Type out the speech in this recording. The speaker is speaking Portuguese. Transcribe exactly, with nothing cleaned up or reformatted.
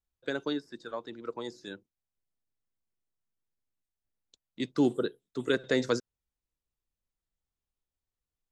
a pena conhecer, tirar um tempinho pra conhecer. E tu, pre- tu pretende fazer